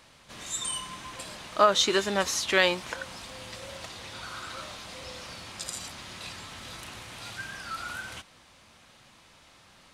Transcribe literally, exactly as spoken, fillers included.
Oh, she doesn't have strength.